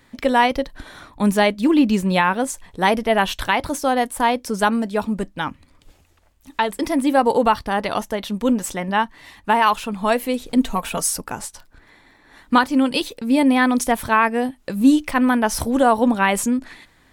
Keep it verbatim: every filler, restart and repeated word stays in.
geleitet und seit Juli diesen Jahres leitet er das Streitressort der Zeit zusammen mit Jochen Büttner. Als intensiver Beobachter der ostdeutschen Bundesländer war er auch schon häufig in Talkshows zu Gast. Martin und ich, wir nähern uns der Frage, wie kann man das Ruder rumreißen,